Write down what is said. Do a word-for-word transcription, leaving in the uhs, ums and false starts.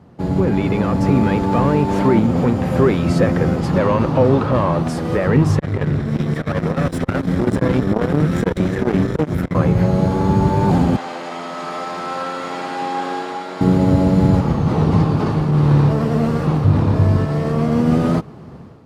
We're leading our teammate by three point three seconds. They're on old hards. They're in second. Time last lap was a one thirty-three point five.